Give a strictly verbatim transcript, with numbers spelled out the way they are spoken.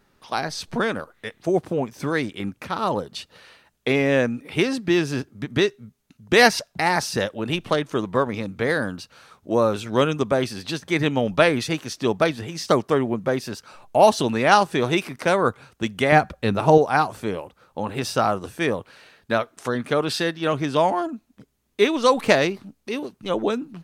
class sprinter at four point three in college. And his business, b- best asset when he played for the Birmingham Barons was running the bases. Just get him on base, he could steal bases. He stole thirty-one bases. Also in the outfield, he could cover the gap in the whole outfield on his side of the field. Now, Francona said, you know, his arm, it was okay. It was, you know, wasn't